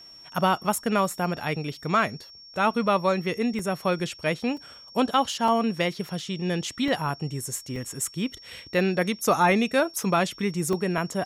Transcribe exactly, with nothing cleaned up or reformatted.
Aber was genau ist damit eigentlich gemeint? Darüber wollen wir in dieser Folge sprechen und auch schauen, welche verschiedenen Spielarten dieses Stils es gibt. Denn da gibt es so einige, zum Beispiel die sogenannte